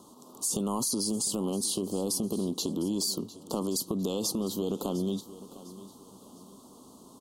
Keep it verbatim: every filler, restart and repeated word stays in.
Se nossos instrumentos tivessem permitido isso, talvez pudéssemos ver o caminho de